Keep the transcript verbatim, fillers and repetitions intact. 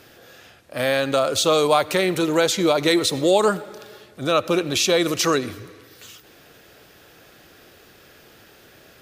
And uh, so I came to the rescue. I gave it some water, and then I put it in the shade of a tree.